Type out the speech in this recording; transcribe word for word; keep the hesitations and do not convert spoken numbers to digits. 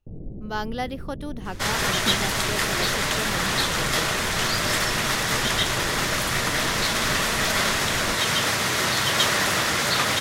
বাংলাদেশতো ঢাকা আন্তঃৰাষ্ট্ৰীয় চলচ্চিত্ৰ মহোৎসৱ